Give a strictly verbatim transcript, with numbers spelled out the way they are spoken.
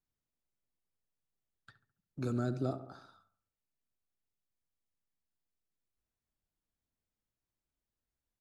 جماد لا.